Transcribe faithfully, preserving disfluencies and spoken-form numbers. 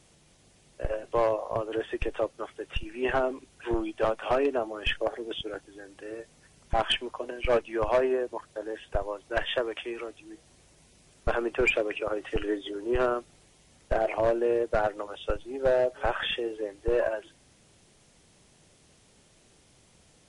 با آدرس کتاب نقطه تیوی هم رویدادهای نمایشگاه رو به صورت زنده پخش میکنه. رادیوهای مختلف، دوازده شبکه رادیویی و همینطور شبکه های تلویزیونی هم در حال برنامه سازی و پخش زنده از